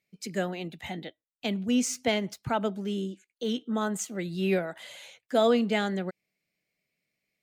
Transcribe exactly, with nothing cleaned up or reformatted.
to go independent. And we spent probably eight months or a year going down the